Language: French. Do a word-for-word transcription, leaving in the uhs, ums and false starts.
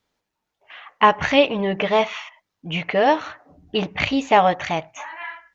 Après une greffe du cœur, il prit sa retraite.